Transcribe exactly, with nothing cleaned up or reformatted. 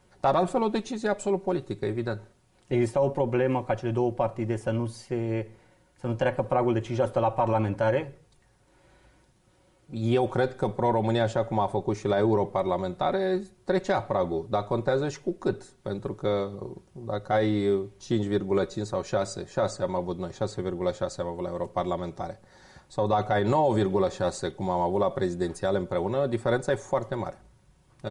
Dar altfel o decizie absolut politică, evident. Exista o problemă ca cele două partide să nu, se, să nu treacă pragul de cinci la sută la parlamentare? Eu cred că Pro-România, așa cum a făcut și la europarlamentare, trecea pragul, dar contează și cu cât. Pentru că dacă ai cinci virgulă cinci sau șase, șase am avut noi, șase virgulă șase am avut la europarlamentare, sau dacă ai nouă virgulă șase, cum am avut la prezidențiale împreună, diferența e foarte mare.